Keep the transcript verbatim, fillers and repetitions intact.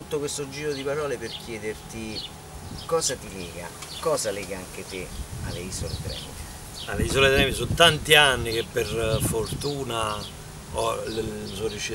Tutto questo giro di parole per chiederti cosa ti lega, cosa lega anche te alle Isole Tremiti? Alle Isole Tremiti sono tanti anni che per fortuna ho, sono riuscito